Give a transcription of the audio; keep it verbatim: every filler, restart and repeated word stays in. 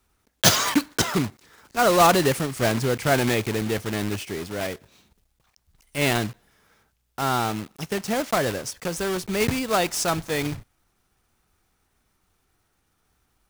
got a lot of different friends who are trying to make it in different industries, right? And um, like they're terrified of this because there was maybe like something